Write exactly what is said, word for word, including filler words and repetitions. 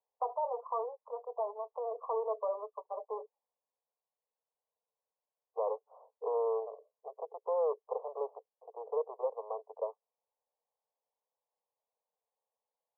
Falta los hobbies, creo que también este hobby lo podemos compartir. Claro. Eh, ¿Qué tipo de, por ejemplo, si, si te dijera películas románticas?